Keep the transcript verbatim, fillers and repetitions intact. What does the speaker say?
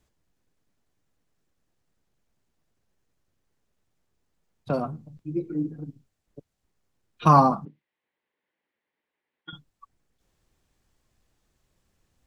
अच्छा। हाँ